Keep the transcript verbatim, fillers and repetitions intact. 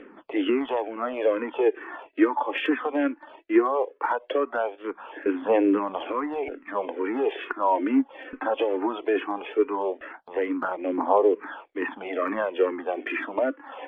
دیگه جوانای ایرانی که یا کشته شدن یا حتی در زندانهای جمهوری اسلامی تجاوز بهشان شد و, و این برنامه ها رو به اسم ایرانی انجام میدن پیش اومد.